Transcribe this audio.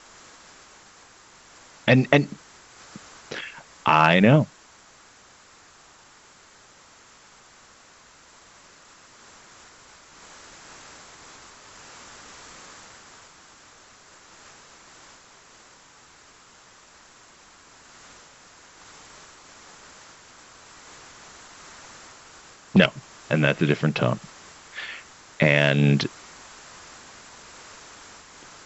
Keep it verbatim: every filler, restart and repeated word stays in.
And and I know. No, and that's a different tone. And